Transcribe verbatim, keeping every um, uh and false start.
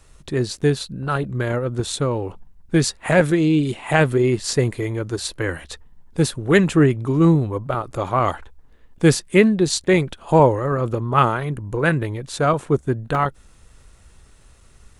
'Tis this nightmare of the soul, this heavy, heavy sinking of the spirit, this wintry gloom about the heart, this indistinct horror of the mind blending itself with the dark